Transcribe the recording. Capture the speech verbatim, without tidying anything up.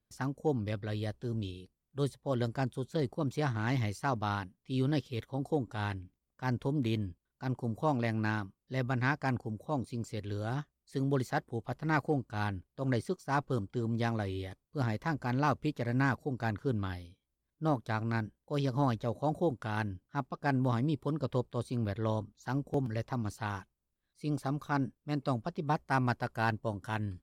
สังคมแบบละเอียดตื่มอีกโดยเฉพาะเรื่องการชดเชยความเสียหายให้ชาวบ้านที่อยู่ในเขตของโครงการการถมดินการคุ้มครองแหล่งน้ำและปัญหาการคุ้มครองสิ่งเศษเหลือซึ่งบริษัทผู้พัฒนาโครงการต้องได้ศึกษาเพิ่มเติมอย่างละเอียดเพื่อให้ทางการลาวพิจารณาโครงการขึ้นใหม่นอกจากนั้นก็ยังให้เจ้าของโครงการรับประกันบ่ให้มีผลกระทบต่อสิ่งแวดล้อมสังคมและธรรมชาติสิ่งสำคัญแม่นต้องปฏิบัติตามมาตรการป้องกัน